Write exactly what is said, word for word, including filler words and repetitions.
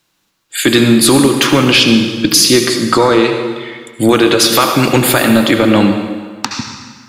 Für den solothurnischen Bezirk Gäu wurde das Wappen unverändert übernommen.